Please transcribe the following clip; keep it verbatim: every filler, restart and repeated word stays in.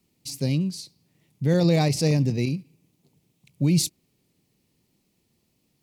these things. Verily I say unto thee, we